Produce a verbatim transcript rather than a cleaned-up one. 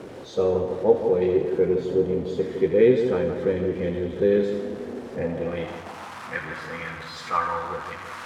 So hopefully for this within sixty days time frame, you can use this and delete everything and start all over again.